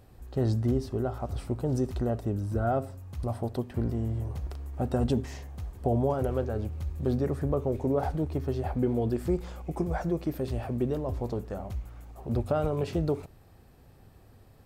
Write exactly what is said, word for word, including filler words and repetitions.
كجديد ولا خاطرش لو كان زيد كلارتي بزاف لا فوتو تولي ما تعجبش. بور مو انا ما تعجب. باش ديروا في بالكم كل واحد كيفاش يحب يموديفي وكل واحد كيفاش يحب يدير لا فوتو تاعو. دوكا انا ماشي دوك